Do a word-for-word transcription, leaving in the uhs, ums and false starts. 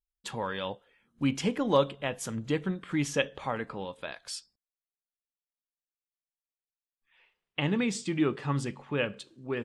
tutorial, we take a look at some different preset particle effects. Anime Studio comes equipped with